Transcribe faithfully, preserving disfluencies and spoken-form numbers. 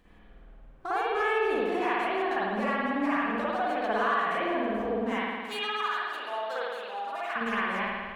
เฮ้ยไม่ถ้าอยากได้เงินแบบนี้มึงอยากมึงก็ต้องเรียนกับล่าได้เงินคุ้มไงที่ต้องทำกี่โมงตื่นกี่โมงก็ไม่ทำงานเนี่ย